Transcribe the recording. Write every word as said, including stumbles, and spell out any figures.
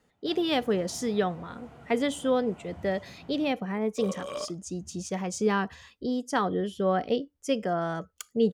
E T F 也适用吗？还是说你觉得 E T F 它在进场的时机，其实还是要依照就是说，哎，这个你